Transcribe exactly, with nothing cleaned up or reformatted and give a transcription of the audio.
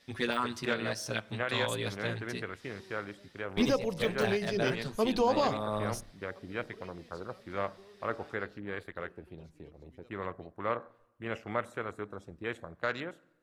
inquietanti dall'essere appunto divertenti. Bir de burada ilgili abi doğma. De actividad económica de la ciudad para acoger actividades de carácter financiero. La iniciativa Banco Popular viene a sumarse a las de otras entidades bancarias